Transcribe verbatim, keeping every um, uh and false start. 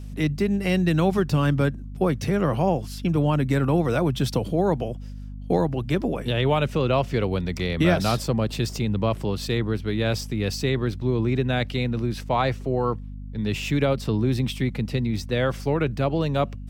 it didn't end in overtime, but boy, Taylor Hall seemed to want to get it over. That was just a horrible, horrible giveaway. Yeah, he wanted Philadelphia to win the game. Yes. Uh, not so much his team, the Buffalo Sabres. But yes, the uh, Sabres blew a lead in that game. They lose five four in the shootout, so the losing streak continues there. Florida doubling up